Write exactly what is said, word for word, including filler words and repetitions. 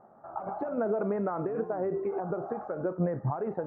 अबचल नगर में नांदेड़ साहिब के अंदर सिख संगत ने भारी